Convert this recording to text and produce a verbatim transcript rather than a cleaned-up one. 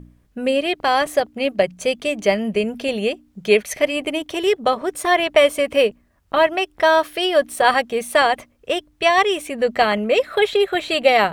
मेरे पास अपने बच्चे के जन्मदिन के लिए गिफ्ट्स खरीदने के लिए बहुत सारे पैसे थे और मैं काफी उत्साह के साथ एक प्यारी सी दुकान में खुशी खुशी गया।